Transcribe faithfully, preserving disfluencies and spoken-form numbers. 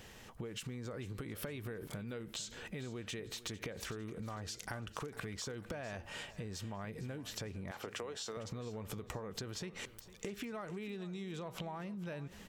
which means that you can put your favourite uh, notes in a widget to get through nice and quickly. So Bear is my note-taking app of choice, so that's another one for the productivity. If you like reading the news offline, then